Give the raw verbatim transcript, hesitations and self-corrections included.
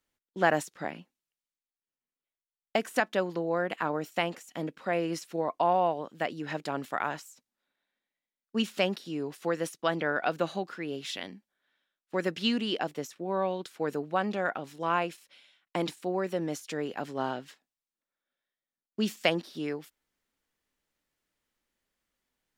Let us pray. Accept, O Lord, our thanks and praise for all that you have done for us. We thank you for the splendor of the whole creation, for the beauty of this world, for the wonder of life, and for the mystery of love. We thank you